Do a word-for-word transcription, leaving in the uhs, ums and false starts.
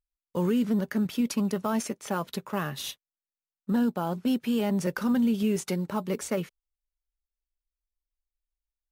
or even the computing device itself to crash. Mobile V P Ns are commonly used in public safety